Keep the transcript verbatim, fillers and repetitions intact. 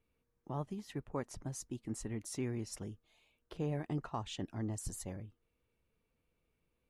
While these reports must be considered seriously, care and caution are necessary.